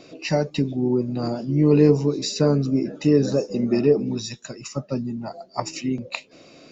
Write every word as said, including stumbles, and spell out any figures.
cyateguwe na New Level isanzwe iteza imbere muzika ifatanya na Afrique.